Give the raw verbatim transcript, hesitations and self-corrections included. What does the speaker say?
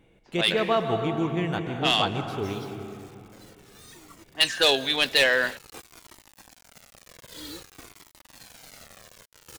কেতিয়াবা বগী বুঢ়ীৰ নাতিবোৰ পানীত চৰি And so we went there